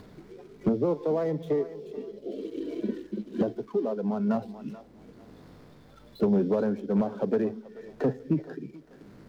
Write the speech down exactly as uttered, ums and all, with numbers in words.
زه ورته وایم چې دا ټول عالمان ناست دي، زه امیدواره یم چې د ما خبرې تصدیق کړي